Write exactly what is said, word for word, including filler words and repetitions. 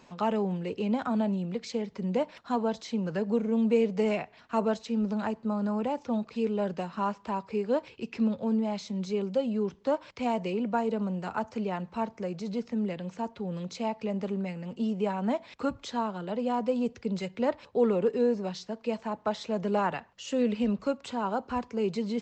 garawumly ene anonimlik şertinde habarçymyza gurrun berdi. Habarçymyzyň aýtmagyna görä soňky ýyllarda has takygy iki ming on beşinji ýylda ýurtda täzeýil bayramynda atylýan partlaýjy jisimleriň satywynyň çäklendirilmeginiň ideýany köp çağalar ýa-da ýetginjekler olary öz başlak ýasap başladylar. Şu ýyl hem köp çağa partlaýjy